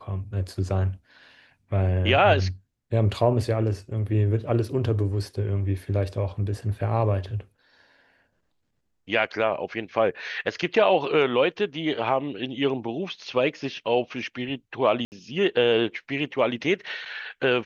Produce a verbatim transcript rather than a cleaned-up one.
kommen, äh, zu sein. Weil Ja, es, ähm, ja, im Traum ist ja alles irgendwie, wird alles Unterbewusste irgendwie vielleicht auch ein bisschen verarbeitet. ja klar, auf jeden Fall. Es gibt ja auch äh, Leute, die haben in ihrem Berufszweig sich auf Spiritualisi äh, Spiritualität äh,